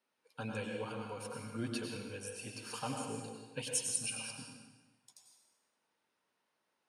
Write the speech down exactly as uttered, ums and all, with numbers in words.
an der Johann Wolfgang Goethe-Universität Frankfurt Rechtswissenschaften.